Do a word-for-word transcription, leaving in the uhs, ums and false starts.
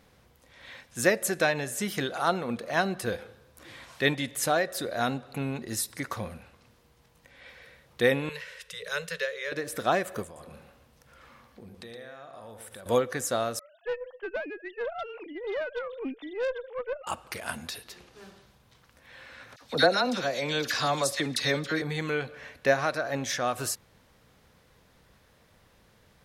Setze deine Sichel an und ernte, denn die Zeit zu ernten ist gekommen. Denn die Ernte der Erde ist reif geworden. Und der auf der Wolke saß, setzte seine Sichel an die Erde, und die Erde wurde abgeerntet. Und ein anderer Engel kam aus dem Tempel im Himmel, der hatte ein scharfes